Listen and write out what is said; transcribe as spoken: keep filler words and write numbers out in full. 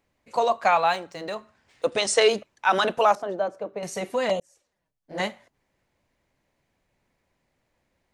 colocar lá, entendeu? Eu pensei, a manipulação de dados que eu pensei foi essa, né?